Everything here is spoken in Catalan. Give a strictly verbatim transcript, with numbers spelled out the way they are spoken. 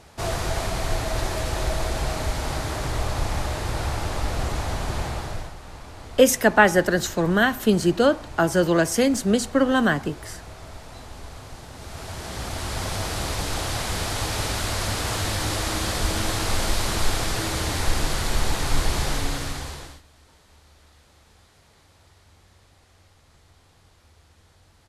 És capaç de transformar fins i tot els adolescents més problemàtics.